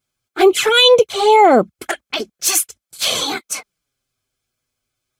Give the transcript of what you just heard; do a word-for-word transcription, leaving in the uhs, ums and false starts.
I'm trying to care, but I just can't.